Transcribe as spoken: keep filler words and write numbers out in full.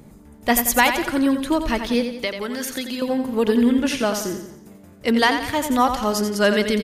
Das zweite Konjunkturpaket der Bundesregierung wurde nun beschlossen. Im Landkreis Nordhausen soll mit dem